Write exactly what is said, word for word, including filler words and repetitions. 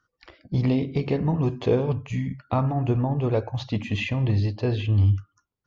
Il est également l'auteur du amendement de la Constitution des États-Unis.